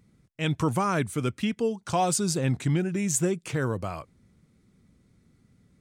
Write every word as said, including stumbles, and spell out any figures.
and provide for the people, causes, and communities they care about.